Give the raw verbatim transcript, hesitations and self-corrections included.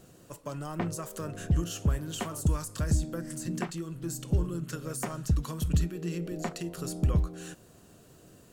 Auf Bananensaft, dann lutscht meinen Schwanz. Du hast dreißig Battles hinter dir und bist uninteressant. Du kommst mit Hibbidi Hibbidi Tetris Block.